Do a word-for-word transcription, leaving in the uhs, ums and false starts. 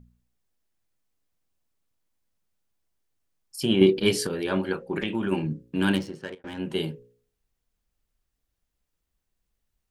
Sí, eso, digamos, los currículum no necesariamente